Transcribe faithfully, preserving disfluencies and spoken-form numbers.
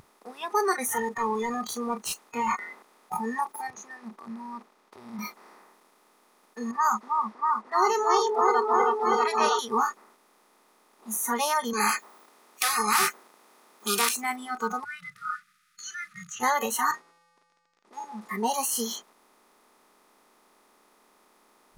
親離れされた親の気持ちってこんな感じなのかなって。まあ、どうでもいいことだからこれでいいわ。それよりも、今日は身だしなみを整えると気分が違うでしょ。目も覚めるし。